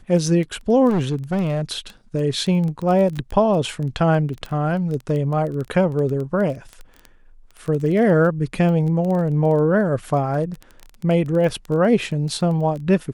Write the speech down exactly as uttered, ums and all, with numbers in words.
As the explorers advanced, they seemed glad to pause from time to time that they might recover their breath, for the air, becoming more and more rarefied, made respiration somewhat difficult.